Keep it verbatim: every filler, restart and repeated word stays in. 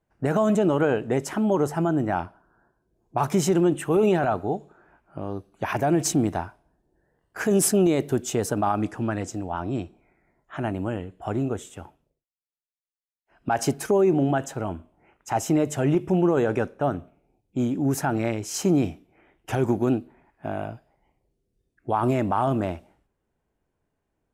내가 언제 너를 내 참모로 삼았느냐. 막기 싫으면 조용히 하라고 어, 야단을 칩니다. 큰 승리에 도취해서 마음이 교만해진 왕이 하나님을 버린 것이죠. 마치 트로이 목마처럼 자신의 전리품으로 여겼던 이 우상의 신이 결국은 어, 왕의 마음에